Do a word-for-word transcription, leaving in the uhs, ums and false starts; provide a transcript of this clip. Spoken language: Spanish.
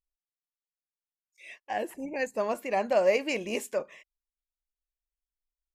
Así nos estamos tirando, David, listo.